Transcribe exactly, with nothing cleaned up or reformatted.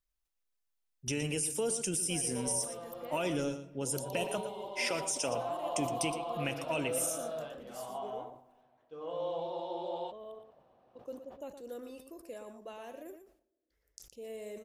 During his first two seasons, Oyler was a backup shortstop to Dick McAuliffe. Ho contattato un amico che ha un bar che